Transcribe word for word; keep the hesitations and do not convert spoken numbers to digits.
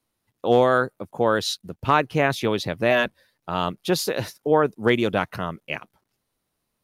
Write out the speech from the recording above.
Or, of course, the podcast. You always have that. Um, just or radio dot com app.